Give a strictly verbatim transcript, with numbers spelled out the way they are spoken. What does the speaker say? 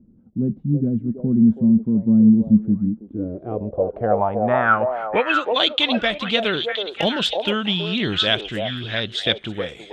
led to you guys recording a song for a Brian Wilson tribute uh, album called Caroline Now. What was it like getting back together almost thirty years after you had stepped away?